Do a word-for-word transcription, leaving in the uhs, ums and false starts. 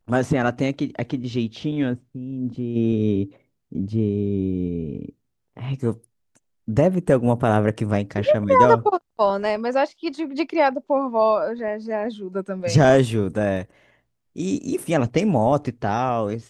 Mas assim, ela tem aquele, aquele jeitinho assim de, de... É que eu- Deve ter alguma palavra que vai encaixar Criada melhor? por vó, né? Mas acho que de, de criada por vó já, já ajuda também. Já ajuda, é. E, enfim, ela tem moto e tal.